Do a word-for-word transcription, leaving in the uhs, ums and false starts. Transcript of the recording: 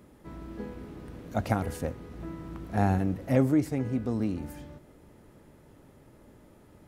a counterfeit. And everything he believed